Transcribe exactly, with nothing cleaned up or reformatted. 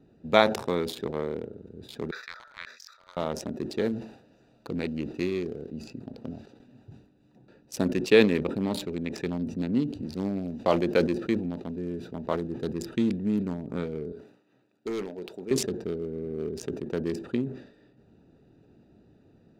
battre sur, heu, sur le terrain, elle sera à Saint-Étienne, comme elle y était, heu, ici contre Nantes. Saint-Étienne est vraiment sur une excellente dynamique. Ils ont on parle d'état d'esprit, vous m'entendez souvent parler d'état d'esprit. Lui, l'ont, heu, eux l'ont retrouvé cet, heu, cet état d'esprit.